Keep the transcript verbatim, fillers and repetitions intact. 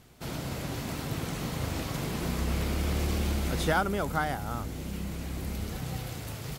其他都没有开啊。